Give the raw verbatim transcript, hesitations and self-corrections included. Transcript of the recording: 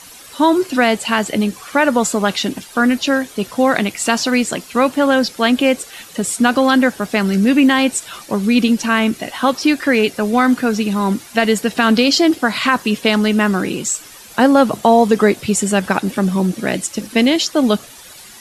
Home Threads has an incredible selection of furniture, decor, and accessories like throw pillows, blankets to snuggle under for family movie nights or reading time that helps you create the warm, cozy home that is the foundation for happy family memories. I love all the great pieces I've gotten from Home Threads to finish the look